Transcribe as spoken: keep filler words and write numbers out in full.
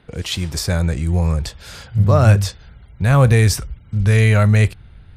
achieve the sound that you want. Mm-hmm. But nowadays they are making